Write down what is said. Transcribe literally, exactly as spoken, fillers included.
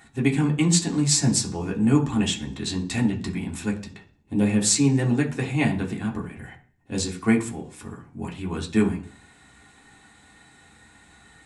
They become instantly sensible that no punishment is intended to be inflicted, and I have seen them lick the hand of the operator, as if grateful for what he was doing.